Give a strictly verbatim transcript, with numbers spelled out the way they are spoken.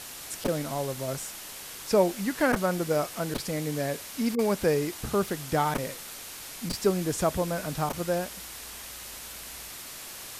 It's killing all of us. So you're kind of under the understanding that even with a perfect diet, you still need to supplement on top of that?